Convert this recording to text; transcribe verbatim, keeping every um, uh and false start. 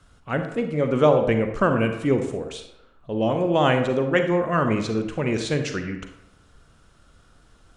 I'm thinking of developing a permanent field force, along the lines of the regular armies of the twentieth century.